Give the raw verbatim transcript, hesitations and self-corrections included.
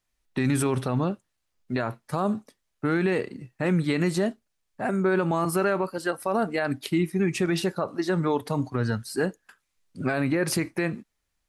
Deniz ortamı. Ya tam böyle hem yeneceksin hem böyle manzaraya bakacaksın falan. Yani keyfini üçe beşe katlayacağım bir ortam kuracağım size. Yani gerçekten